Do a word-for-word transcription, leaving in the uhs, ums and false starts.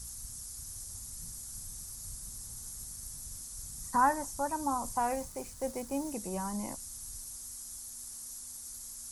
Servis var ama serviste, işte, dediğim gibi, yani